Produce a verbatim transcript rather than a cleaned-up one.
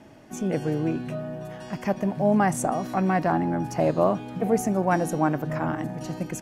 every week. I cut them all myself on my dining room table. Every single one is a one of a kind, which I think is